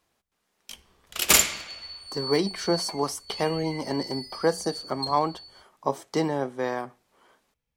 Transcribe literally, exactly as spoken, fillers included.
The waitress was carrying an impressive amount of dinnerware.